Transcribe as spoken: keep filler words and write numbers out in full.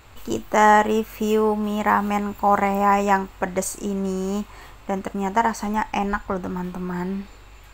kita review mie ramen Korea yang pedes ini, dan ternyata rasanya enak loh teman-teman.